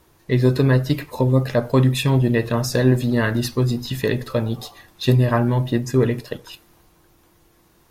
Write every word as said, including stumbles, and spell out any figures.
Les automatiques provoquent la production d'une étincelle via un dispositif électronique, généralement piézo-électrique.